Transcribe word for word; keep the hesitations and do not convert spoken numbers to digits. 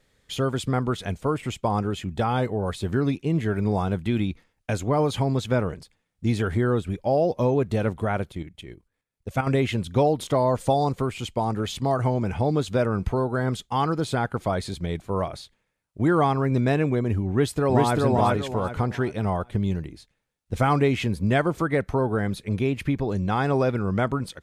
service members, and first responders who die or are severely injured in the line of duty, as well as homeless veterans. These are heroes we all owe a debt of gratitude to. The Foundation's Gold Star, Fallen First Responders, Smart Home, and Homeless Veteran programs honor the sacrifices made for us. We're honoring the men and women who risk their risk lives their and lives for our country and our communities. The Foundation's Never Forget programs engage people in nine eleven remembrance